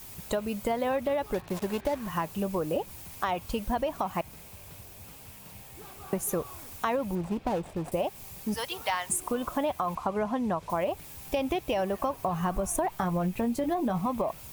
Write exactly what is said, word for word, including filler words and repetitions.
বিদ্যালয়ৰ দ্বাৰা প্ৰতিযোগিতাত ভাগ ল'বলৈ আৰ্থিকভাৱে সহায় হৈছোঁ আৰু বুজি পাইছোঁ যে যদি ডান্স স্কুলখনে অংশগ্ৰহণ নকৰে তেন্তে তেওঁলোকক অহা বছৰ আমন্ত্ৰণ জনোৱা নহ'ব।